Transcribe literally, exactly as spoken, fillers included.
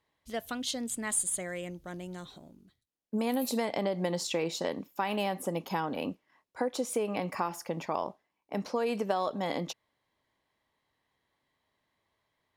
The functions necessary in running a home. Management and administration, finance and accounting, purchasing and cost control, employee development and